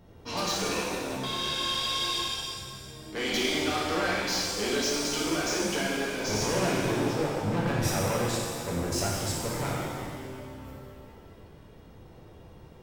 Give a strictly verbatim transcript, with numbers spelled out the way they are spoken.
Controla y produce localizadores con mensajes por radio.